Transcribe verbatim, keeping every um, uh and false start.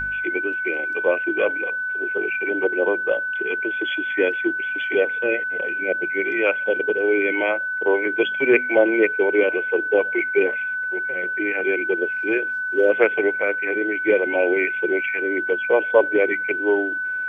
في بالنسبة لباسي دابنا مثلا شرين ببنا ردة بس شيء سياسي وبس سياسة أجنبية بجورية خالد بدوية ما روي دستوري كمان يكوري على الصدق بيش بيح وكانتي هريم دبستي لأساس وكانتي هريم مش ديار ما وي سلوش هريم بس فار صار دياري كذو